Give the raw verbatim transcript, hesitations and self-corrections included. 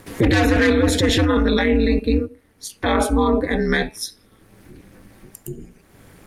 It has a railway station on the line linking Strasbourg and Metz.